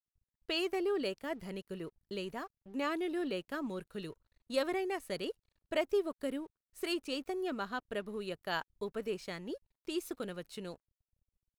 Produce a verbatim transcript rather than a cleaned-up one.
పేదలు లేక ధనికులు లేదా జ్ఞానులు లేక మూర్ఖులు ఎవరైనా సరే ప్రతి ఒక్కరూ శ్రీ చైతన్య మహాప్రభువు యొక్క ఉపదేశాన్ని తీసుకొనవచ్చును.